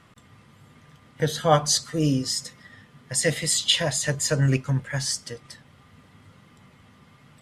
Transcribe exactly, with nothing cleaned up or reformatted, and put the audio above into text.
His heart squeezed, as if his chest had suddenly compressed it.